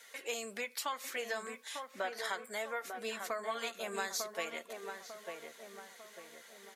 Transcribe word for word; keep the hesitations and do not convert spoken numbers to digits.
in virtual freedom, but had never been formally emancipated.